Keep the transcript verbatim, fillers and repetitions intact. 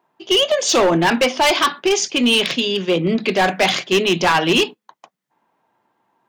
I gyd yn sôn am bethau hapus cyn i chi fynd gyda'r bechgyn i dalu.